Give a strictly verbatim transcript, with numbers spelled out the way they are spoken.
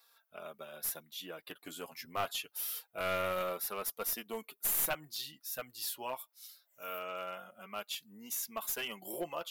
euh, bah, samedi à quelques heures du match. Euh, ça va se passer donc samedi, samedi soir, euh, un match Nice-Marseille, un gros match